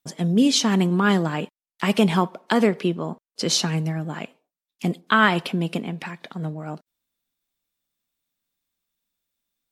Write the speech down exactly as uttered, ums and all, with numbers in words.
and me shining my light, I can help other people to shine their light. And I can make an impact on the world.